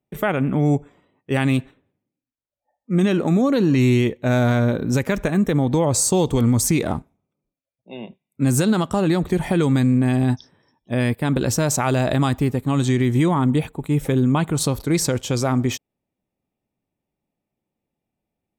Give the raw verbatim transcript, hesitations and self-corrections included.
فعلا. ويعني من الأمور اللي آه ذكرت أنت موضوع الصوت والموسيقى. م. نزلنا مقال اليوم كتير حلو من آه آه كان بالأساس على إم آي تي Technology Review، عم بيحكوا كيف المايكروسوفت ريسيرشرز عم بيش